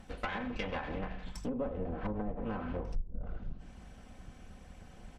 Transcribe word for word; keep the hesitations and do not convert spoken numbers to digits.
tám kem đại nhé. Như vậy là hôm nay cũng làm được